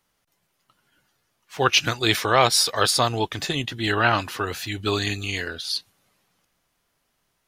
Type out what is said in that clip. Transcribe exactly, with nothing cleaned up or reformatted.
Fortunately for us, our sun will continue to be around for a few billion years.